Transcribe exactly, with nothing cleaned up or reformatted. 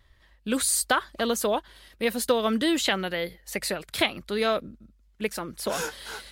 lusta eller så. Men jag förstår om du känner dig sexuellt kränkt och jag liksom så.